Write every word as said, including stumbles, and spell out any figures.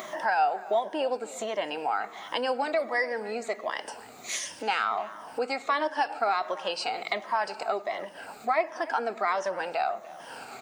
Pro won't be able to see it anymore, and you'll wonder where your music went. Now, with your Final Cut Pro application and project open, right-click on the browser window.